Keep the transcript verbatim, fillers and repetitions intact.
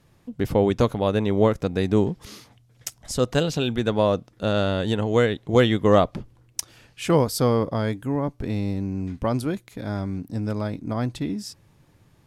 before we talk about any work that they do. So tell us a little bit about, uh, you know, where where you grew up. Sure. So I grew up in Brunswick um, in the late nineties.